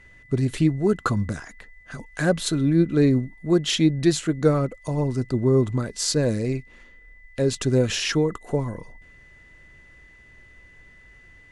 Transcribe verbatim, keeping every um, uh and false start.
But if he would come back, how absolutely would she disregard all that the world might say as to their short quarrel?